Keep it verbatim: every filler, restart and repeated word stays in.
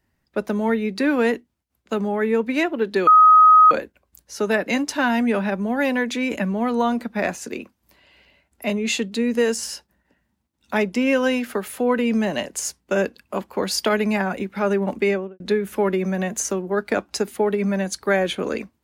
But the more you do it, the more you'll be able to do it. So that in time, you'll have more energy and more lung capacity. And you should do this ideally for forty minutes. But of course, starting out, you probably won't be able to do forty minutes. So work up to forty minutes gradually.